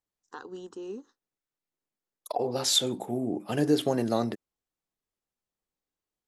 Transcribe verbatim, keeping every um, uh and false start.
that we do. Oh, that's so cool. I know there's one in London.